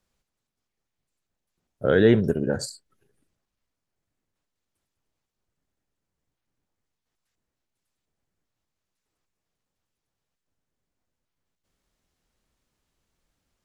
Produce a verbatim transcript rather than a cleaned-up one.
Öyleyimdir biraz.